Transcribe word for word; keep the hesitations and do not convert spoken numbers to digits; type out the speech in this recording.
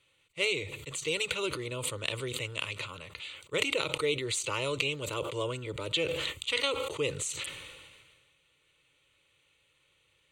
Hey, it's Danny Pellegrino from Everything Iconic. Ready to upgrade your style game without blowing your budget? Check out Quince.